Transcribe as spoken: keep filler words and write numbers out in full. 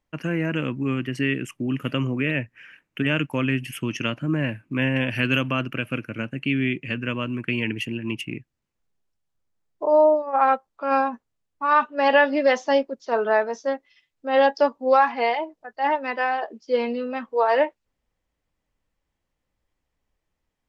था यार, अब जैसे स्कूल खत्म हो गया है तो यार कॉलेज सोच रहा था। मैं मैं हैदराबाद प्रेफर कर रहा था कि हैदराबाद में कहीं एडमिशन लेनी चाहिए। ओ, आपका। हाँ, मेरा भी वैसा ही कुछ चल रहा है वैसे। मेरा तो हुआ है, पता है, मेरा जेएनयू में हुआ है।